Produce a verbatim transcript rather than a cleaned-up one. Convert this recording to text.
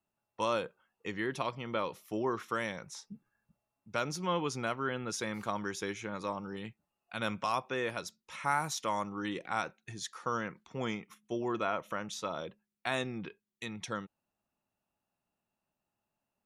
But if you're talking about for France, Benzema was never in the same conversation as Henry, and Mbappe has passed Henry at his current point for that French side, and in terms